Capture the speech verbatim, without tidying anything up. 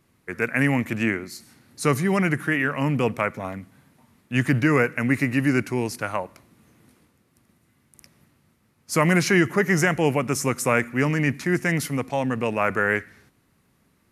that anyone could use. So if you wanted to create your own build pipeline, you could do it, and we could give you the tools to help. So I'm going to show you a quick example of what this looks like. We only need two things from the Polymer build library.